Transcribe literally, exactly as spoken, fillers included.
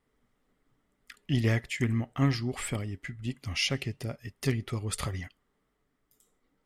Il est actuellement un jour férié public dans chaque État et territoire australien.